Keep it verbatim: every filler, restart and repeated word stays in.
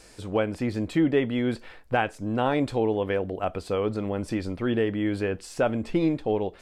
When season two debuts, that's nine total available episodes, and when season three debuts, it's seventeen total.